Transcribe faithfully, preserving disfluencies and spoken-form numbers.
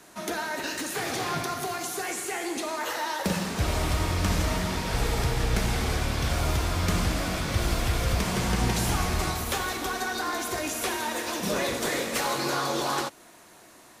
We've become no one.